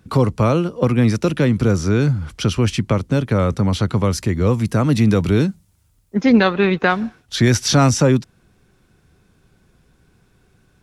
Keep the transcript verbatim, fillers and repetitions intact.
Korpal, organizatorka imprezy, w przeszłości partnerka Tomasza Kowalskiego. Witamy, dzień dobry. Dzień dobry, witam. Czy jest szansa jutro?